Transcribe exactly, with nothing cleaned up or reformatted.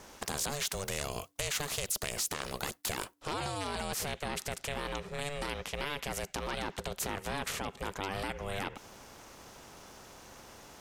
Az iStudio és a Hitspace támogatja. Halló, halló, szép estét kívánok mindenkinek! Ez itt a Magyar Producer Workshopnak a legújabb